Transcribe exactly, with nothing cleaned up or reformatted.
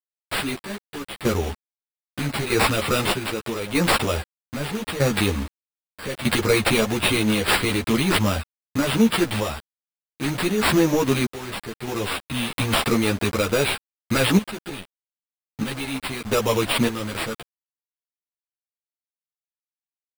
слетать точка ру. Интересна франшиза турагентства? Нажмите один. Хотите пройти обучение в сфере туризма? Нажмите два. Интересны модули поиска туров и инструменты продаж? Нажмите три. Наберите добавочный номер сотрудника.